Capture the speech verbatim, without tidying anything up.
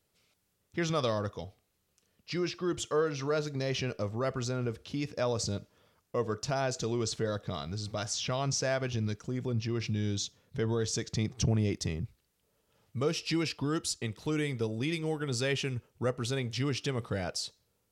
Here's another article. Jewish groups urge resignation of Representative Keith Ellison over ties to Louis Farrakhan. This is by Sean Savage in the Cleveland Jewish News, February sixteenth, twenty eighteen. Most Jewish groups, including the leading organization representing Jewish Democrats,